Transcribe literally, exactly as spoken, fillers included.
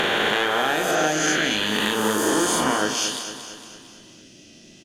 Arrive by train in reverse march.